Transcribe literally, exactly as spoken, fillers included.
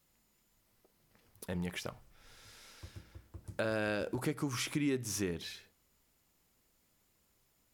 É a minha questão. Uh, o que é que eu vos queria dizer?